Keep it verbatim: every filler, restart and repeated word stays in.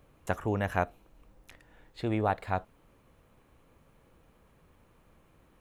จากครูนะครับชื่อวิวัฒน์ครับ